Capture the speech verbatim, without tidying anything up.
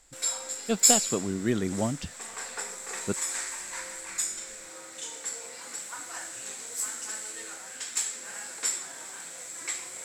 If that's what we really want. But